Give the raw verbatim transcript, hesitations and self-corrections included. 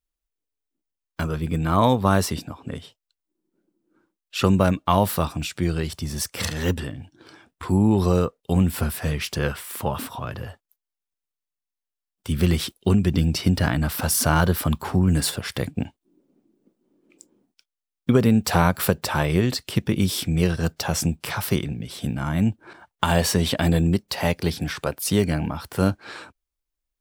Aber wie genau, weiß ich noch nicht. Schon beim Aufwachen spüre ich dieses Kribbeln, pure, unverfälschte Vorfreude. Die will ich unbedingt hinter einer Fassade von Coolness verstecken. Über den Tag verteilt kippe ich mehrere Tassen Kaffee in mich hinein, als ich einen mittäglichen Spaziergang machte,